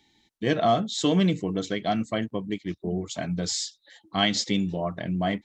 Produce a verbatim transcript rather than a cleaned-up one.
There are so many folders like unfiled public reports and this Einstein bot and my